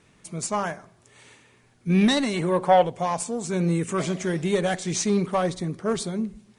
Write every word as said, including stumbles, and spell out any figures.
Messiah. Many who are called apostles in the first century A D had actually seen Christ in person.